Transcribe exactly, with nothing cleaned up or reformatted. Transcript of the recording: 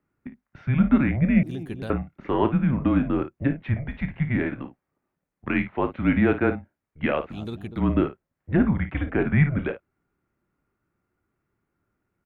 Cylinder എങ്ങനെയെങ്കിലും കിട്ടാൻ സാധ്യതയുണ്ടോ എന്ന് ഞാൻ ചിന്തിച്ചിരിക്കുകയായിരുന്നു. ബ്രേക്ക്ഫാസ്റ്റ് റെഡിയാക്കാൻ ഗ്യാസ് സിലിണ്ടർ കിട്ടുമെന്ന് ഞാൻ ഒരിക്കലും കരുതിയിരുന്നില്ല.